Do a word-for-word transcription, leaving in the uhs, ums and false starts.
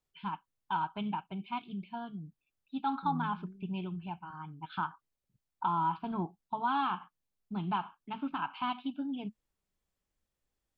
หัดอ่าเป็นแบบเป็นแพทย์อินเทิร์นที่ต้องอืเข้ามาฝึกจริงในโรงมพยาบาลนะคะอ่าสนุกเพราะว่าเหมือนแบบนักศึกษาแพทย์ที่เพิ่งเรียน